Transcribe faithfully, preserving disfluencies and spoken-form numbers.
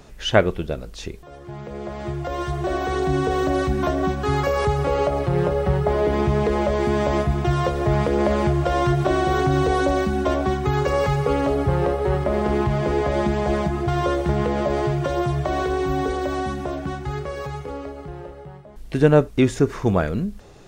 স্বাগত জানাচ্ছি। তো জনাব ইউসুফ হুমায়ুন,